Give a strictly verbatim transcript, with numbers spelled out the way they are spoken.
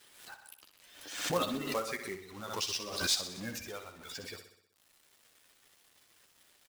Bueno, a mí me parece que una cosa son las desavenencias, las divergencias